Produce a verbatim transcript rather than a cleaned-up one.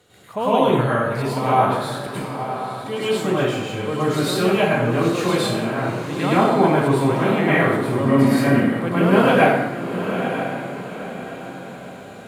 calling her his goddess. This relationship, where Cecilia had no choice in the matter. The young woman was already married to a Roman senator, but none of that